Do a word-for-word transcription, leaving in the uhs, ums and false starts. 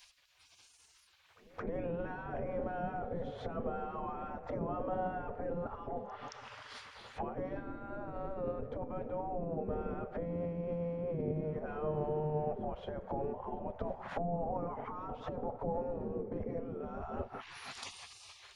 لله ما في السماوات وما في الأرض وإن تبدوا ما في أنفسكم أو تخفوه يحاسبكم به الله